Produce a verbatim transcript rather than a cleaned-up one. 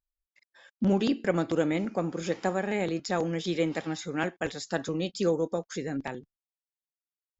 Morí prematurament quan projectava realitzar una gira internacional pels Estats Units i Europa Occidental.